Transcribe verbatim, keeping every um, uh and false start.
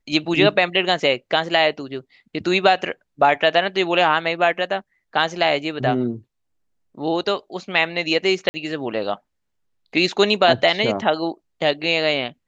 ये पूछेगा पैम्पलेट कहाँ से है, कहाँ से लाया तू, जो ये तू ही बात बांट रहा था ना, तो ये बोले हाँ मैं ही बांट रहा था, कहाँ से लाया ये बता। हम्म। वो तो उस मैम ने दिया था, इस तरीके से बोलेगा, क्योंकि इसको नहीं पता है ना ये अच्छा। ठग ठग गए हैं।